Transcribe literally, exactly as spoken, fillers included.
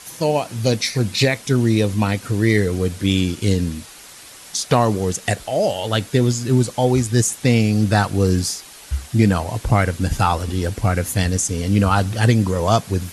thought the trajectory of my career would be in Star Wars at all. Like there was, it was always this thing that was, you know, a part of mythology, a part of fantasy. And, you know, I, I didn't grow up with